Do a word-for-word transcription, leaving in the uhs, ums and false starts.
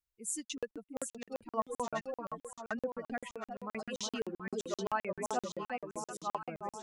is situate the fortunate California under protection of the mighty shield in which the lion is subject to the sovereign.